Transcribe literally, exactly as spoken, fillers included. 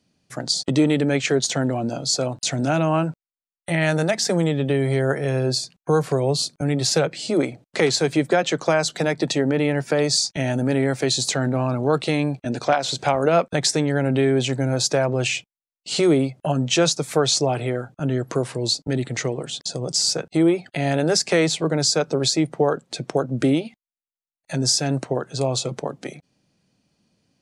You do need to make sure it's turned on though. So turn that on. And the next thing we need to do here is peripherals. We need to set up Huey. Okay, so if you've got your class connected to your MIDI interface and the MIDI interface is turned on and working and the class is powered up, next thing you're going to do is you're going to establish Huey on just the first slot here under your peripherals MIDI controllers. So let's set Huey. And in this case, we're going to set the receive port to port B, and the send port is also port B.